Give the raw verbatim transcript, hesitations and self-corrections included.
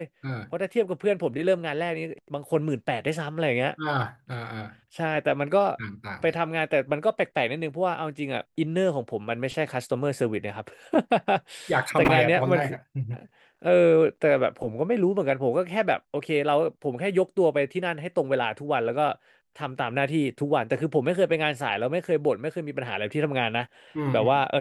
อ่เพราะาถ้าเทียบกับเพื่อนผมที่เริ่มงานแรกนี้บางคนหมื่นแปดได้ซ้ำอะไรอย่างเงี้ยอ่าอ่าอ่าใช่แต่มันก็ต่างต่างไปทำงานแต่มันก็แปลกๆนิดนึงเพราะว่าเอาจริงอ่ะอินเนอร์ของผมมันไม่ใช่ customer service นะครับ อยาก แต่ทำอะไรงานเนี้ยมันคือ อะตอนแรกอะเออแต่แบบผมก็ไม่รู้เหมือนกันผมก็แค่แบบโอเคเราผมแค่ยกตัวไปที่นั่นให้ตรงเวลาทุกวันแล้วก็ทำตามหน้าที่ทุกวันแต่คือผมไม่เคยไปงานสายแล้วไม่เคยบ่นไม่เคยมีปัญหาอะไรที่ทำงานนะอืมอืมแบบว่าเออ